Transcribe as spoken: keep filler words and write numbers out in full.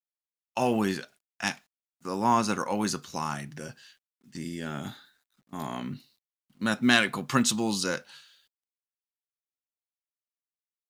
always a the laws that are always applied, the the uh, um, mathematical principles that